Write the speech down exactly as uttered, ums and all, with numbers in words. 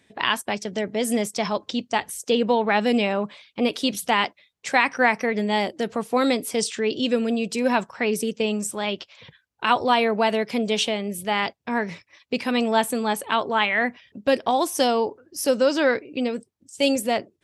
aspect of their business to help keep that stable revenue. And it keeps that track record and the, the performance history, even when you do have crazy things like outlier weather conditions that are becoming less and less outlier. But also, so those are, you know, things that